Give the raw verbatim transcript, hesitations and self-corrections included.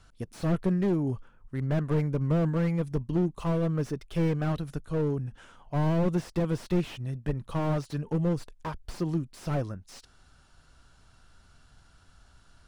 Yet Sarka knew, remembering the murmuring of the blue column as it came out of the cone, all this devastation had been caused in almost absolute silence.